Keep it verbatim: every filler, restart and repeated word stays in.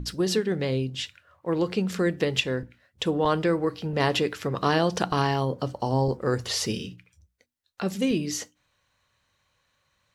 wizard or mage, or looking for adventure, to wander working magic from isle to isle of all Earthsea. Of these,